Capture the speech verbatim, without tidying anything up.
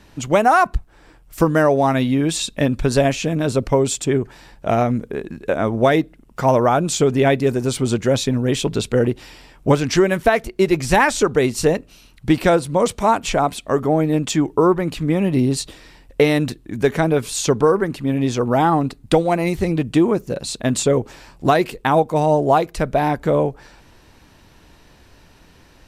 went up for marijuana use and possession as opposed to um, uh, white Coloradans. So the idea that this was addressing a racial disparity wasn't true. And in fact, it exacerbates it because most pot shops are going into urban communities, and the kind of suburban communities around don't want anything to do with this. And so like alcohol, like tobacco,